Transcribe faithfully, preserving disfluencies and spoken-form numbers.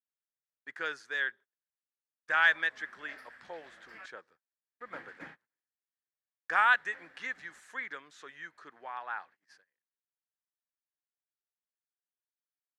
because they're diametrically opposed to each other. Remember that. God didn't give you freedom so you could wild out, he said.